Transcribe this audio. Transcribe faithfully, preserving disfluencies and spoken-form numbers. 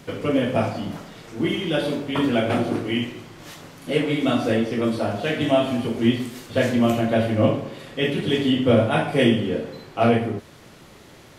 La première partie. Oui, la surprise, c'est la grande surprise. Et oui, Marseille, c'est comme ça. Chaque dimanche, une surprise. Chaque dimanche, un cache une autre. Et toute l'équipe accueille avec eux.